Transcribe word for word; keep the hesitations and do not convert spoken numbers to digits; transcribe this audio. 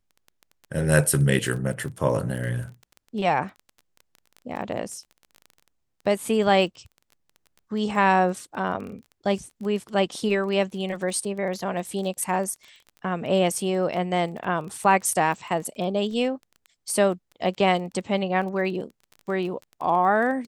And that's a major metropolitan area. Yeah. Yeah, it is. But see, like, we have, um, like, we've, like, here we have the University of Arizona. Phoenix has um, A S U, and then um, Flagstaff has N A U. So, again, depending on where you where you are,